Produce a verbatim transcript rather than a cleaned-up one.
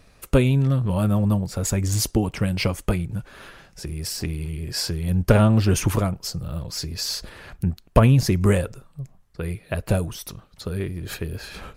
Pain, là. Ouais, non, non, ça ça existe pas, Trench of Pain. C'est, c'est, c'est une tranche de souffrance. Non, c'est, c'est, pain, c'est bread. T'sais, à toast. T'sais, fait,